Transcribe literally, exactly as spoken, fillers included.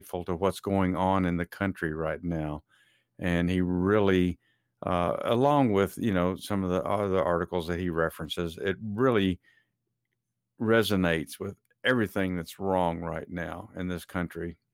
to what's going on in the country right now. And he really, uh, along with, you know, some of the other articles that he references, it really resonates with everything that's wrong right now in this country.